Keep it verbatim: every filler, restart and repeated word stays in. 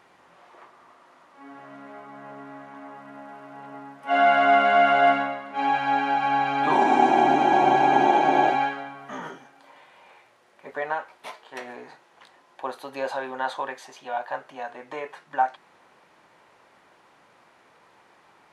Qué pena que por estos días ha habido una sobre excesiva cantidad de Death Black.